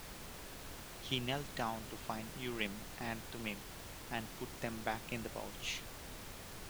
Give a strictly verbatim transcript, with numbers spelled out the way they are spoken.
He knelt down to find Urim and Thummim and put them back in the pouch.